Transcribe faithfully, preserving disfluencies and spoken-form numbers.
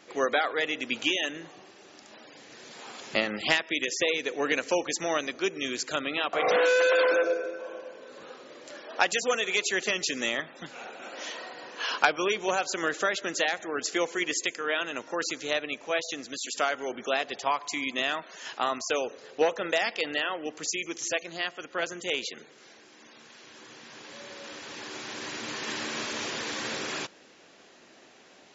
We're about ready to begin, and happy to say that we're going to focus more on the good news coming up. I just wanted to get your attention there. I believe we'll have some refreshments afterwards. Feel free to stick around, and of course, if you have any questions, Mister Stiver will be glad to talk to you now. Um, so, welcome back, and now we'll proceed with the second half of the presentation.